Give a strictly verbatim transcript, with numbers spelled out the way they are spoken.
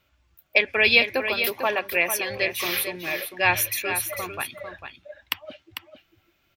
El proyecto, el proyecto condujo a la creación del Consumer Gas Trust Company.